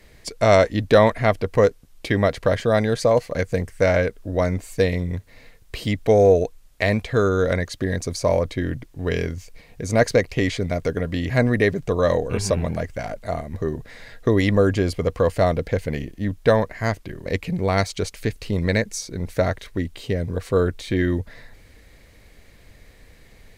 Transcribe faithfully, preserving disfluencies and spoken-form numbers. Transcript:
uh, you don't have to put too much pressure on yourself. I think that one thing people enter an experience of solitude with is an expectation that they're going to be Henry David Thoreau or mm-hmm. someone like that, um, who who emerges with a profound epiphany. You don't have to. It can last just fifteen minutes. In fact, we can refer to